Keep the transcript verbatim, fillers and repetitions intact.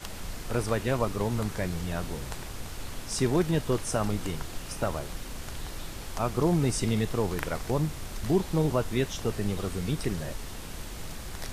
разводя в огромном камине огонь. Сегодня тот самый день. Вставай. Огромный семиметровый дракон буркнул в ответ что-то невразумительное